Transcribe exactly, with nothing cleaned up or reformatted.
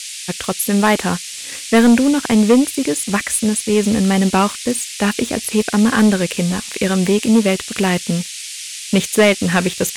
Sag trotzdem weiter. Während du noch ein winziges, wachsendes Wesen in meinem Bauch bist, darf ich als Hebamme andere Kinder auf ihrem Weg in die Welt begleiten. Nicht selten habe ich das